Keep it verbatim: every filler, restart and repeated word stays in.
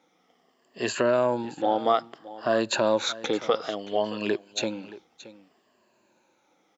Isadhora Mohamed, Hugh Charles Clifford and Wong Lip Chin.